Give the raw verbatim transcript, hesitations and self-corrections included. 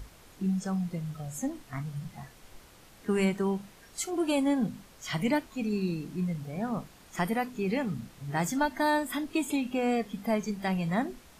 인정된 것은 아닙니다. 그 외에도 충북에는 자드락길이 있는데요. 자드락길은 나지막한 산기슭에 비탈진 땅에 난